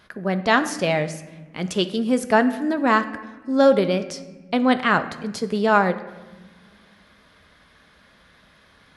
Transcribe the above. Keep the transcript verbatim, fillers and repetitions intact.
went downstairs and, taking his gun from the rack, loaded it and went out into the yard.